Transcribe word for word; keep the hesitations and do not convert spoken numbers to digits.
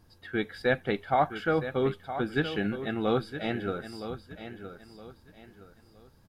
to accept a talk show host position in Los Angeles.